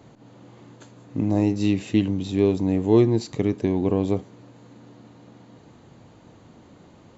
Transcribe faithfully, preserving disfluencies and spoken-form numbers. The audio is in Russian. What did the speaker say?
найди фильм звездные войны скрытая угроза